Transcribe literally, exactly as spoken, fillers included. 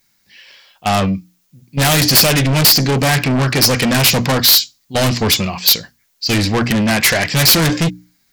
Um, now he's decided he wants to go back and work as like a national parks law enforcement officer. So he's working in that track. And I started thinking,